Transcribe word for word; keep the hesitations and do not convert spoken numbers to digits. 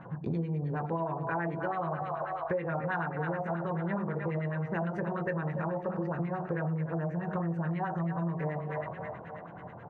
y la puedo bancar y todo, pero nada, pues ya son tu opinión, porque, o sea, no sé cómo te manejamos con tus amigas, pero mis relaciones con mis amigas son como que